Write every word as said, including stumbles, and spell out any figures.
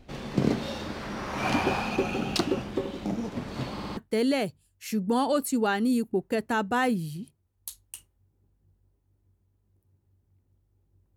tẹ́lẹ̀ ṣùgbọ́n ó ti wà ní ipò kẹta báyìí.